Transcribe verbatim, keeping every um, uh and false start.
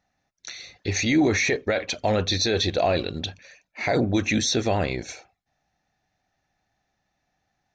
If you were shipwrecked on a deserted island, how would you survive?